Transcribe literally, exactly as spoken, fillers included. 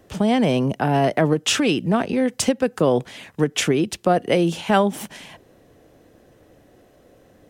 planning uh, a retreat, not your typical retreat, but a health